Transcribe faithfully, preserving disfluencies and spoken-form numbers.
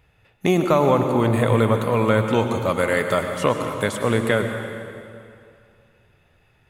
Niin kauan kuin he olivat olleet luokkakavereita, Sokrates oli käy...